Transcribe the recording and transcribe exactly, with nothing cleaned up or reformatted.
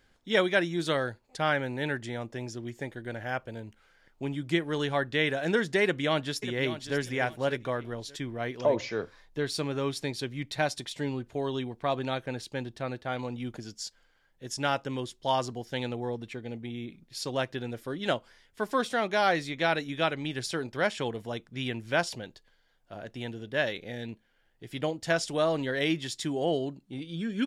Yeah, we got to use our time and energy on things that we think are going to happen. And when you get really hard data, and there's data beyond just the age, there's the athletic guardrails too, right? Like, oh, sure. There's some of those things. So if you test extremely poorly, we're probably not going to spend a ton of time on you because it's it's not the most plausible thing in the world that you're going to be selected in the first. You know, for first round guys, you got to you got to meet a certain threshold of like the investment uh, at the end of the day. And if you don't test well and your age is too old, you you